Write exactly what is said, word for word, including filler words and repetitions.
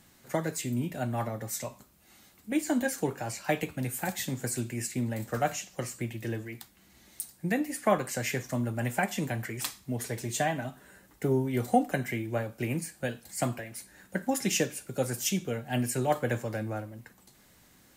products you need are not out of stock. Based on this forecast, high-tech manufacturing facilities streamline production for speedy delivery. And then these products are shipped from the manufacturing countries, most likely China, to your home country via planes, well, sometimes, but mostly ships because it's cheaper and it's a lot better for the environment.